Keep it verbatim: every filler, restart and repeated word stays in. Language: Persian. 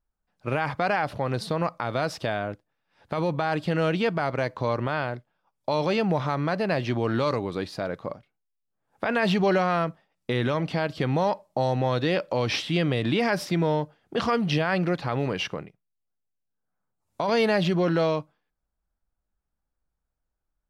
رهبر افغانستان رو عوض کرد و با برکناری ببرک کارمل آقای محمد نجیب الله رو گذاشت سر کار. و نجیب الله هم اعلام کرد که ما آماده آشتی ملی هستیم و میخوایم جنگ رو تمومش کنیم. آقای نجیب الله